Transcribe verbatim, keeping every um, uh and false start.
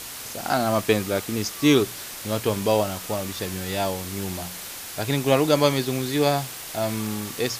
sana mapenzi, lakini still ni watu ambao wanakuwa wanarudisha mioyo yao nyuma. Lakini kuna lugha ambayo imezungumziwa um, S